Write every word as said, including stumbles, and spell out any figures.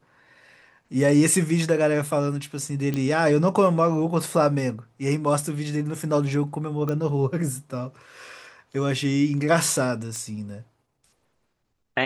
E aí esse vídeo da galera falando, tipo assim, dele, ah, eu não comemoro o gol contra o Flamengo. E aí mostra o vídeo dele no final do jogo comemorando horrores e tal. Eu achei engraçado, assim, né?